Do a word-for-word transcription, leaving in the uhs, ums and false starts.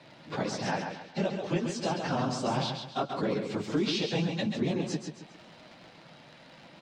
Price tag. Hit up quince dot com slash upgrade for free shipping and three hundred sixty